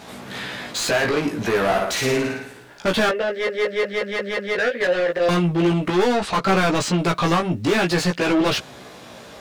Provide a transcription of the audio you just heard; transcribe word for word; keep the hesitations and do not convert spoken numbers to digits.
Sadly, there are ten bulunduğu Fakar Adası'nda kalan diğer cesetlere ulaşmak